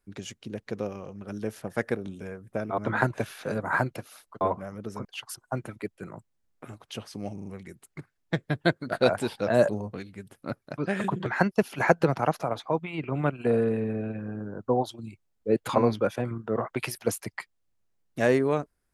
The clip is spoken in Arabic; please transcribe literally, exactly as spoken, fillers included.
كشكي لك كده مغلفها، فاكر البتاع اه، كنت المهم. محنتف محنتف كنا اه، بنعمله زمان. كنت شخص محنتف جدا اه. انا كنت شخص مهمل جدا. لا كنت آه، شخص مهمل جدا. كنت محنتف لحد ما اتعرفت على اصحابي اللي هم اللي بوظوني. بقيت خلاص أمم. بقى فاهم، بروح بكيس بلاستيك. ايوه.